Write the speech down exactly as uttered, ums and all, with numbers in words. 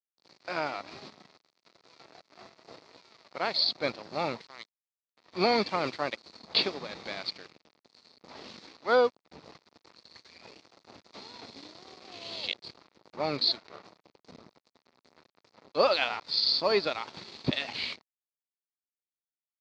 Uh, but I spent a long time, long time trying to kill that bastard. Whoa! Shit. Wrong super. Look at that size of that fish.